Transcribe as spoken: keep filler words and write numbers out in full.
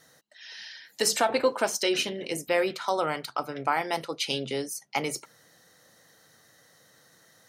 This tropical crustacean is very tolerant of environmental changes and is